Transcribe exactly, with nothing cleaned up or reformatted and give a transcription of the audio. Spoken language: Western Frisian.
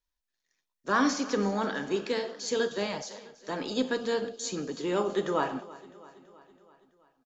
Woansdeitemoarn in wike sil it wêze, dan iepent er syn bedriuw de doarren.